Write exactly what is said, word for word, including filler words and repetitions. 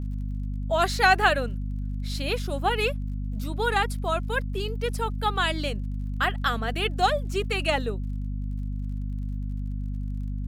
অসাধারণ! শেষ ওভারে যুবরাজ পরপর তিনটে ছক্কা মারলেন আর আমাদের দল জিতে গেল।